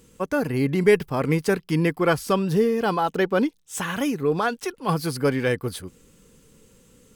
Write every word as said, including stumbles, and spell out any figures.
म त readymade furniture किन्ने कुरा सम्झेर मात्रै पनि साह्रै रोमाञ्चित महसुस गरिरहेको छु।